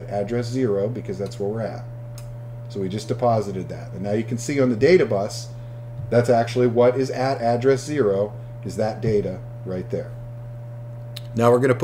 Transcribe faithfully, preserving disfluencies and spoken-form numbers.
address zero because that's where we're at. So we just deposited that. And now you can see on the data bus, that's actually what is at address zero, is that data right there. Now we're going to put